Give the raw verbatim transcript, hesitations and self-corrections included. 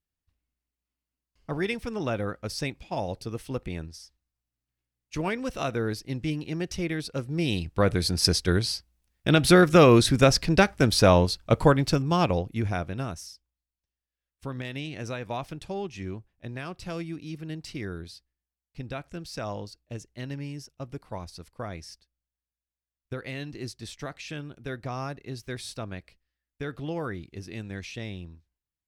A reading from the letter of Saint Paul to the Philippians. Join with others in being imitators of me, brothers and sisters, and observe those who thus conduct themselves according to the model you have in us. For many, as I have often told you, and now tell you even in tears, conduct themselves as enemies of the cross of Christ. Their end is destruction, their God is their stomach, their glory is in their shame.